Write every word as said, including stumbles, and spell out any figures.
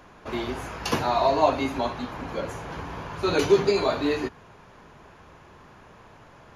These are a lot of these multi cookers. So the good thing about this is